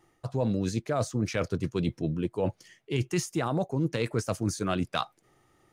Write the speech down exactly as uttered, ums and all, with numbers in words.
la tua musica su un certo tipo di pubblico e testiamo con te questa funzionalità.